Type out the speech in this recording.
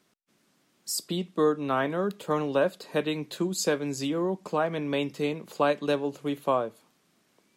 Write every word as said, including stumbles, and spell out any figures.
Speedbird niner, turn left heading two seven zero, climb and maintain flight level three five.